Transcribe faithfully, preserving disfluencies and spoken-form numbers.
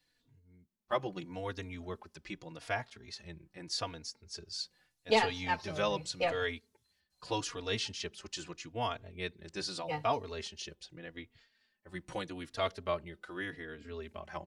probably more than you work with the people in the factories in, in some instances. And yes, so you absolutely. develop some yep. very close relationships, which is what you want. Again, this is all yeah. about relationships. I mean, every every point that we've talked about in your career here is really about how